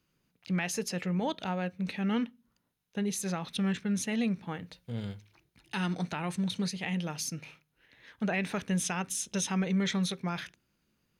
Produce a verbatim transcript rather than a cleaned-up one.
die meiste Zeit remote arbeiten können, dann ist das auch zum Beispiel ein Selling Point. Mhm. Ähm, und darauf muss man sich einlassen. Und einfach den Satz, das haben wir immer schon so gemacht,